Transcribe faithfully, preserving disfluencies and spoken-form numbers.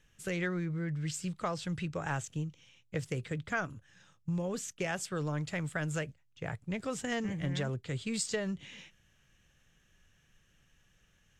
Later, we would receive calls from people asking if they could come. Most guests were longtime friends like Jack Nicholson, mm-hmm. Angelica Houston.